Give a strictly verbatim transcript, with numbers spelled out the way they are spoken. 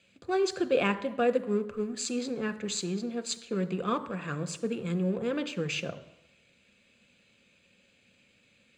Plays could be acted by the group who, season after season, have secured the Opera House for the annual amateur show.